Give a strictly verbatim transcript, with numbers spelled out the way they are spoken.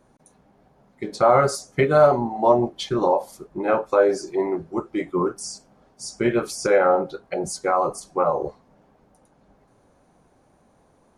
Guitarist Peter Momchilov now plays in Would-Be-Goods, Speed of Sound and Scarlet's Well.